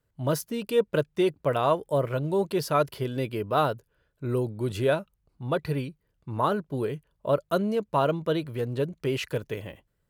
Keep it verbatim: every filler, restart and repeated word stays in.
मस्ती के प्रत्येक पड़ाव और रंगों के साथ खेलने के बाद, लोग गुझिया, मठरी, मालपुए और अन्य पारंपरिक व्यंजन पेश करते हैं।